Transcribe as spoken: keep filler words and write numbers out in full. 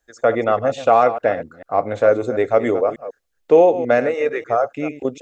जिसका की नाम है शार्क टैंक, आपने शायद उसे देखा भी होगा। तो मैंने ये देखा कि कुछ